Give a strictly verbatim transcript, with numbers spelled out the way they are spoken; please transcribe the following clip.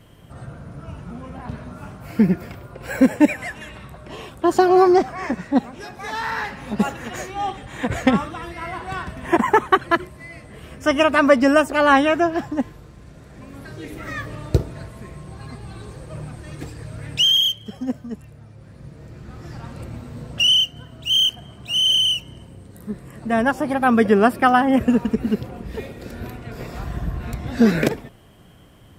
Pasangannya. Saya kira tambah jelas kalahnya tuh. Dan anak saya kira tambah jelas kalahnya.